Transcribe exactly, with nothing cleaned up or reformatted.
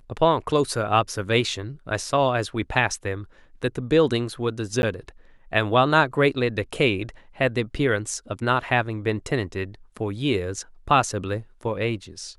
Upon closer observation, I saw as we passed them that the buildings were deserted, and while not greatly decayed, had the appearance of not having been tenanted for years, possibly for ages.